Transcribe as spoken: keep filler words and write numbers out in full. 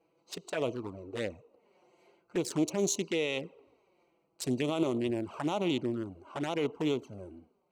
십자가 죽음인데, 그리고 성찬식의 진정한 의미는 하나를 이루는, 하나를 보여주는